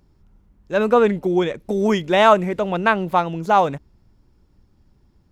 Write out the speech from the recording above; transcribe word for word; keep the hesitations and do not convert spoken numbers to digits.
แล้วมันก็เป็นกูเนี่ยกูอีกแล้วที่ต้องมานั่งฟังมึงเศร้าเนี่ย